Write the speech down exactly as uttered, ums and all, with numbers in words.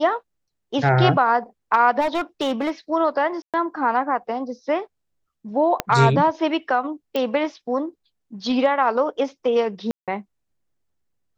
या हाँ इसके हाँ। बाद आधा जो टेबल स्पून होता है जिससे हम खाना खाते हैं जिससे, वो जी। आधा से भी कम टेबल स्पून जीरा डालो इस ते घी में।